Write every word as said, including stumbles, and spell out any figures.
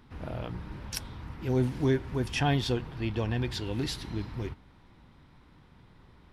Um, you know, we've, we've, we've changed the, the dynamics of the list. We've, we've